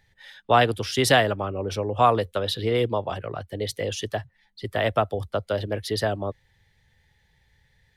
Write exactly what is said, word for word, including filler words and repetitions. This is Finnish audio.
vaikutus sisäilmaan olisi ollut hallittavissa siinä ilmanvaihdolla, että niistä ei ole sitä, sitä epäpuhtautta esimerkiksi sisäilmaan